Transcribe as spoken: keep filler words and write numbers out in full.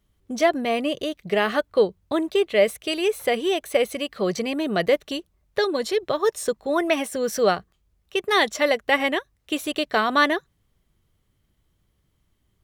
जब मैंने एक ग्राहक को उनके ड्रेस के लिए सही एक्सेसरी खोजने में मदद की तो मुझे बहुत सुकून महसूस हुआ। कितना अच्छा लगता है न किसी के काम आना।